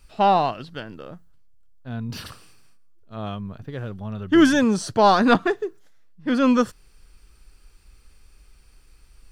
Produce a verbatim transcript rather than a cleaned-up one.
Pause, Benda. And um, I think I had one other. He was in Spot. He was in the.